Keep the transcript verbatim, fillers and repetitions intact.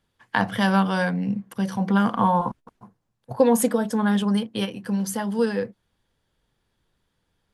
après avoir, euh, pour être en plein, en, pour commencer correctement la journée et, et que mon cerveau, euh,